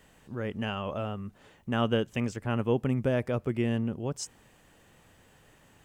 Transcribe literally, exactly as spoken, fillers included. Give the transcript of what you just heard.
right now. Um, now that things are kind of opening back up again, what's